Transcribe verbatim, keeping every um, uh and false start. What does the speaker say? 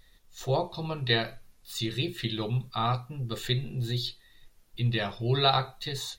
Vorkommen der "Cirriphyllum"-Arten befinden sich in der Holarktis